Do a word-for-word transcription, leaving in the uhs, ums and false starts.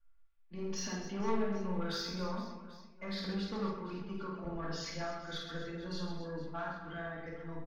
L'incentiu a la innovació és l'eix de la política comercial que es pretén desenvolupar durant aquest nou